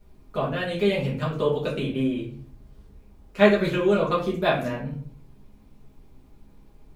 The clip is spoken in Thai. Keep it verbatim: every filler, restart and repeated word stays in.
ก่อนหน้านี้ก็ยังเห็นทำตัวปกติดีใครจะไปรู้ว่าเราเขาคิดแบบนั้น